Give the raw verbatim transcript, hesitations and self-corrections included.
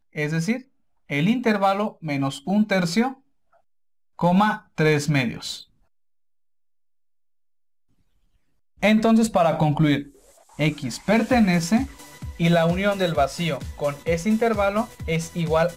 es decir, el intervalo menos un tercio, coma tres medios. Entonces, para concluir, X pertenece y la unión del vacío con ese intervalo es igual